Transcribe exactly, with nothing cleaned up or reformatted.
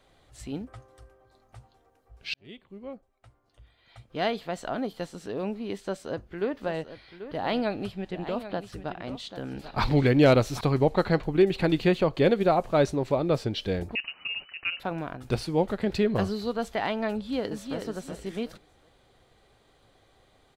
ziehen. Schräg rüber? Ja, ich weiß auch nicht. Das ist irgendwie ist das äh, blöd, weil das, äh, blöd, der Eingang nicht mit dem Dorfplatz übereinstimmt. Ach, Mulenja, das ist doch überhaupt gar kein Problem. Ich kann die Kirche auch gerne wieder abreißen und woanders hinstellen. Fang mal an. Das ist überhaupt gar kein Thema. Also so, dass der Eingang hier ist, hier weißt du, dass das symmetrisch.